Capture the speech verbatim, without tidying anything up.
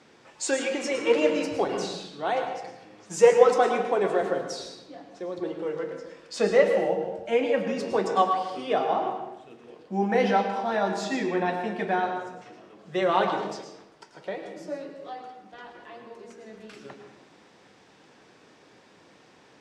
So you can see any of these points, right? Z one's my new point of reference. Yeah. Z one's my new point of reference. So therefore, any of these points up here will measure pi on two when I think about their argument. Okay? So like that angle is going to be